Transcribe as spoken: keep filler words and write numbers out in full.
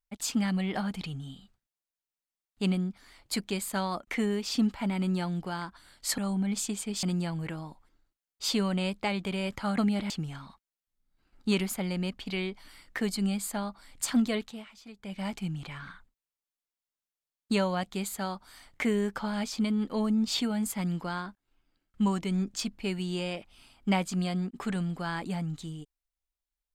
칭함을 얻으리니 이는 주께서 그 심판하는 영과 수로움을 씻으시는 영으로 시온의 딸들의 더 소멸하시며 예루살렘의 피를 그 중에서 청결케 하실 때가 됨이라. 여호와께서 그 거하시는 온 시온산과 모든 지폐 위에 낮이면 구름과 연기,